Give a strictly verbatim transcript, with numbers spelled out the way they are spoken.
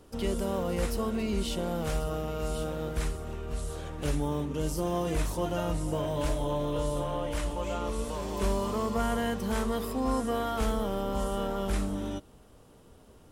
گدای تو میشم، امام رضای خودم با دور و برت همه خوبم،